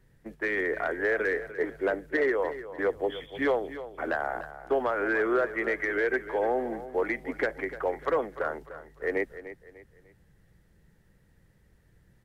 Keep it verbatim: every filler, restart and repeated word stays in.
Ayer el planteo de oposición a la toma de deuda tiene que ver con políticas que confrontan en este